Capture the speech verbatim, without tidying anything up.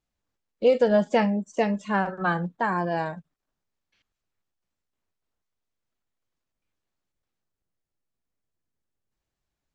因为真的相相差蛮大的啊。